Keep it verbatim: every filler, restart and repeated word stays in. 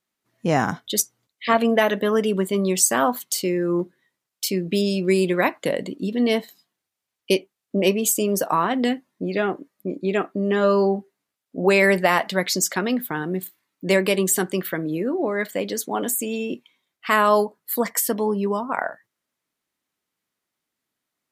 Yeah. Just having that ability within yourself to to be redirected, even if it maybe seems odd. You don't you don't know where that direction's coming from, if they're getting something from you or if they just want to see how flexible you are.